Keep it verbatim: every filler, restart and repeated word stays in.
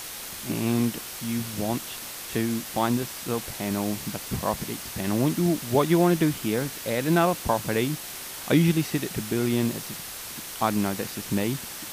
and you want to find this little panel, the properties panel. What you, what you want to do here is add another property. I usually set it to Boolean. It's just, I don't know, that's just me.